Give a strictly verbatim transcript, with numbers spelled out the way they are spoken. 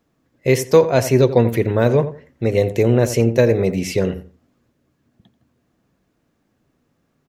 Esto ha sido confirmado mediante una cinta de medición.